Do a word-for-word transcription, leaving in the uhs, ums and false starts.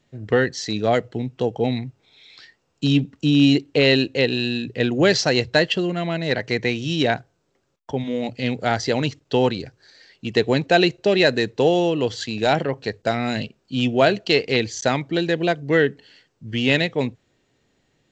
bird cigar punto com. Y, y el, el, el website está hecho de una manera que te guía como en, hacia una historia. Y te cuenta la historia de todos los cigarros que están ahí. Igual que el sampler de Blackbird viene con